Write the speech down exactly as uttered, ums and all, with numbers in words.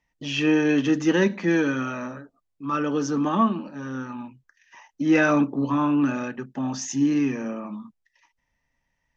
Je, je dirais que euh, malheureusement, euh, il y a un courant euh, de pensée euh,